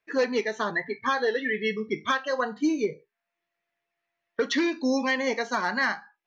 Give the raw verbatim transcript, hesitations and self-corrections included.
เคยมีเอกสารไหนผิดพลาดเลยแล้วอยู่ดีๆมึงผิดพลาดแค่วันที่แล้วชื่อกูไงในเอกสารน่ะ